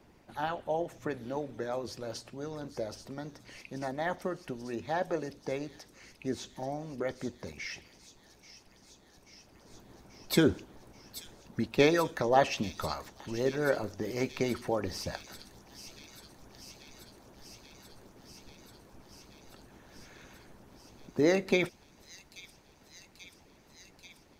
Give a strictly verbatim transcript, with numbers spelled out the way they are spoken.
Alfred Nobel's last will and testament in an effort to rehabilitate his own reputation. Two. Mikhail Kalashnikov, creator of the A K forty-seven. The A K